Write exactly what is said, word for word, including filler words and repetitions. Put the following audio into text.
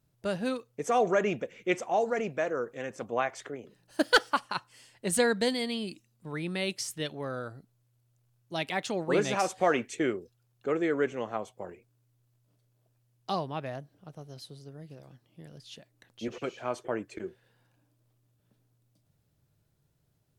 But who? It's already it's already better, and it's a black screen. Has there been any remakes that were like actual remakes? Well, this is House Party two. Go to the original House Party. Oh, my bad. I thought this was the regular one. Here, let's check. You put House Party two.